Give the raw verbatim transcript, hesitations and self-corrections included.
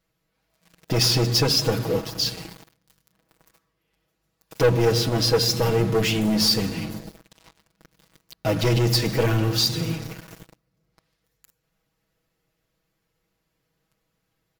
Ty jsi cesta k Otci. Tobě jsme se stali božími syny a dědici království.